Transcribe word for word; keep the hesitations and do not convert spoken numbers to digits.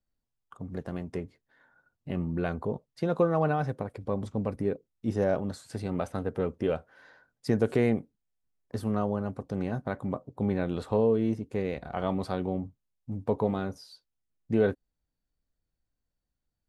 completamente en blanco, sino con una buena base para que podamos compartir y sea una sesión bastante productiva. Siento que es una buena oportunidad para comba- combinar los hobbies y que hagamos algo un un poco más divertido